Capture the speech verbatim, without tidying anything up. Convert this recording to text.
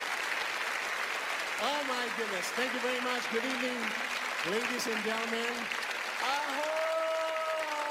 Oh my goodness. Thank you very much. Good evening, ladies and gentlemen. Ahoy!